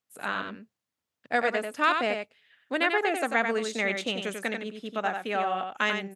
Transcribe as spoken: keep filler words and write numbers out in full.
um, over this topic, whenever there's a revolutionary change, there's going to be people that feel un-